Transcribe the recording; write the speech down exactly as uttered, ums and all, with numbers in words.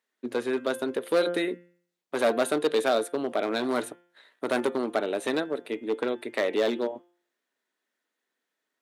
Entonces es bastante fuerte, o sea, es bastante pesado, es como para un almuerzo, no tanto como para la cena, porque yo creo que caería algo.